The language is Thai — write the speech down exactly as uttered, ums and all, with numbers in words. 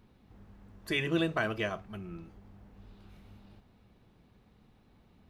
ซีนที่เพิ่งเล่นไปเมื่อกี้ครับมัน